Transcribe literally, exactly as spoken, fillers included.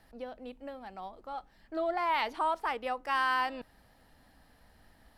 เยอะนิดนึงอะเนาะก็รู้แหละชอบสายเดียวกัน